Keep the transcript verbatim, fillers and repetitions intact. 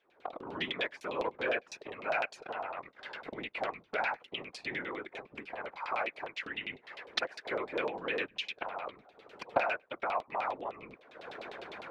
uh, remixed a little bit in that um, we come back into the, the kind of high country Texaco Hill Ridge um, at about mile one